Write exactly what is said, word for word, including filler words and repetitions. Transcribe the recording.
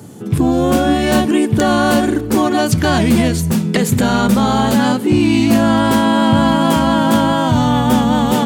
Voy a gritar por las calles esta maravilla.